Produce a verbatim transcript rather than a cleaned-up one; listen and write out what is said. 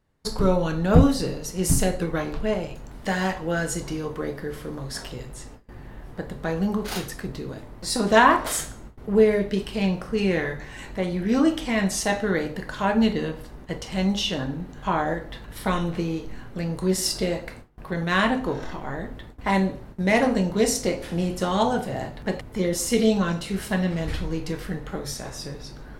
grow on noses is said the right way. That was a deal breaker for most kids. But the bilingual kids could do it. So that's where it became clear that you really can separate the cognitive attention part from the linguistic, grammatical part. And metalinguistic needs all of it, but they're sitting on two fundamentally different processors.